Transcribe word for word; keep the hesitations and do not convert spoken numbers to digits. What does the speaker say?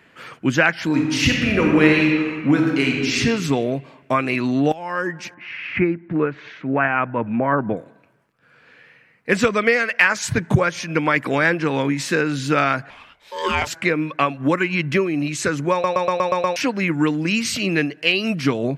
was actually chipping away with a chisel on a large, shapeless slab of marble. And so the man asked the question to Michelangelo. He says, uh, ask him, um, what are you doing? He says, well, I'm actually releasing an angel